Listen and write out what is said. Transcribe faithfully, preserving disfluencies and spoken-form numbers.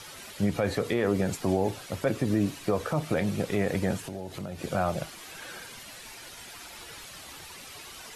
and you place your ear against the wall, effectively you're coupling your ear against the wall to make it louder.